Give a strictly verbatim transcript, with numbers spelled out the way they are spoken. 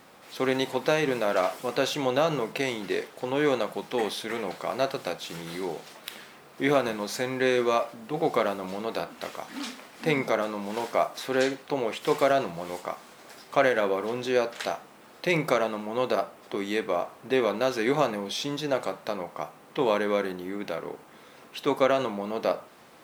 それに答えるなら、私も何の権威でこのようなことをするのかあなたたちに言おう。ヨハネの洗礼はどこからのものだったか、天からのものか、それとも人からのものか。彼らは論じ合った。天からのものだと言えば、ではなぜヨハネを信じなかったのかと我々に言うだろう。人からのものだ